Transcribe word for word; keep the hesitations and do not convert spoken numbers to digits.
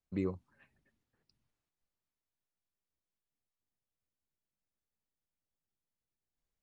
vivo.